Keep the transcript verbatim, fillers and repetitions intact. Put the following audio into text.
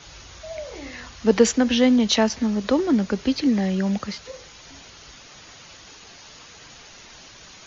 Водоснабжение частного дома — накопительная емкость.